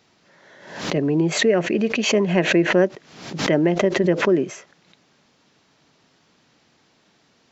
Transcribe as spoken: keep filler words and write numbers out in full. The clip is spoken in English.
The Ministry of Education have referred the matter to the police.